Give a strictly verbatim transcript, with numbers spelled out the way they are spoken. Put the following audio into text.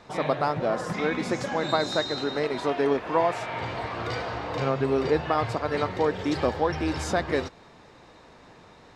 Sa Batangas, thirty-six point five seconds remaining, so they will cross, you know, they will inbound sa kanilang court dito, fourteen seconds.